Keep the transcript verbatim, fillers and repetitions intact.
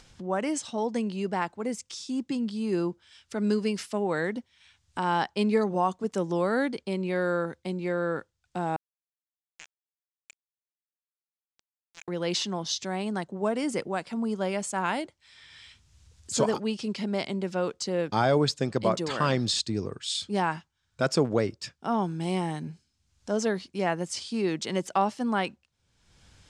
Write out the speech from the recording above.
What is holding you back? What is keeping you from moving forward uh, in your walk with the Lord, in your in your uh, relational strain? Like, what is it? What can we lay aside so, so that I, we can commit and devote to I always think about endure. time stealers. Yeah. That's a weight. Oh, man. Those are, yeah, that's huge. And it's often like